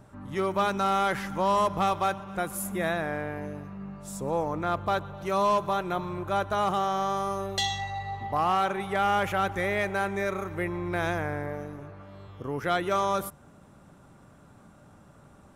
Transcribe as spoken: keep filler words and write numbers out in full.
युवनाश्वो भवत्तस्य सोनपत्यो वनं गतः भार्याशतेन निर्विण्ण ऋषयोस्